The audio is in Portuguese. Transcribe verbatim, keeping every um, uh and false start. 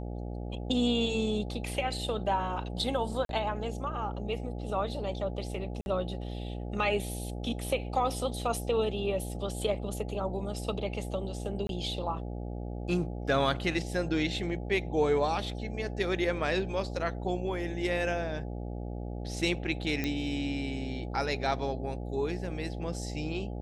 E o que que você achou da. De novo, é a mesma, o mesmo episódio, né? Que é o terceiro episódio. Mas que que você, quais são suas teorias, se você é que você tem alguma, sobre a questão do sanduíche lá? Então, aquele sanduíche me pegou. Eu acho que minha teoria é mais mostrar como ele era. Sempre que ele alegava alguma coisa, mesmo assim,